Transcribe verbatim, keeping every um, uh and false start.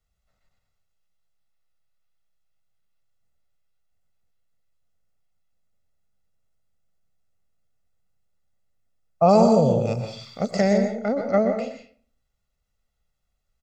Oh, okay. Oh, oh, okay.